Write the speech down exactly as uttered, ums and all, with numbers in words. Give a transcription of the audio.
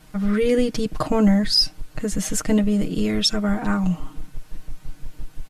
really deep corners, because this is going to be the ears of our owl.